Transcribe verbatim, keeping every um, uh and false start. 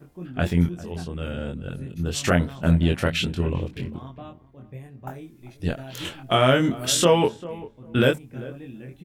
I think that's also the, the the strength and the attraction to a lot of people. Yeah. Um. So let